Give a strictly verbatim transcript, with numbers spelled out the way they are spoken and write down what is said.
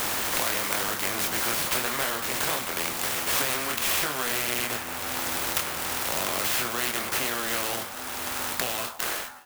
by Americans because it's an American company. Same with Charade, uh, Charade Imperial, Buck,